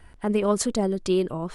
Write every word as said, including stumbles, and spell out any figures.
and they also tell a tale of